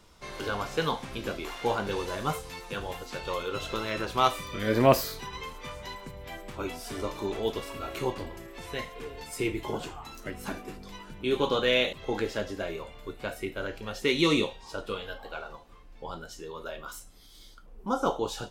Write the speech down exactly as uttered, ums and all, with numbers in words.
お邪魔してのインタビュー後半でございます。山本社長、よろしくお願いいたします。お願いします。はい、スザクオートさんが京都のですね、整備工場をされているということで、後継者時代をお聞かせいただきまして、いよいよ社長になってからのお話でございます。まずはこう社